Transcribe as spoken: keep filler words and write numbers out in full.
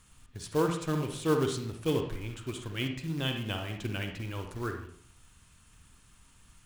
His first term of service in the Philippines was from eighteen ninety-nine to nineteen oh three.